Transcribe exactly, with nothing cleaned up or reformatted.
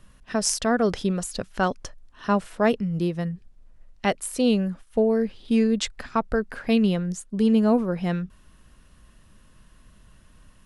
How startled he must have felt, how frightened even, at seeing four huge copper craniums leaning over him.